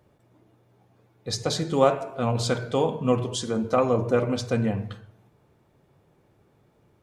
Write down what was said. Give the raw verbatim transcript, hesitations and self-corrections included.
Està situat en el sector nord-occidental del terme estanyenc.